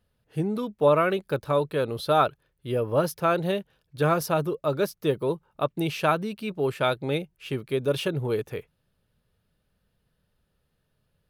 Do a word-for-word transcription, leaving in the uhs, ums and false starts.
हिंदू पौराणिक कथाओं के अनुसार, यह वह स्थान है जहाँ साधु अगस्त्य को अपनी शादी की पोशाक में शिव के दर्शन हुए थे।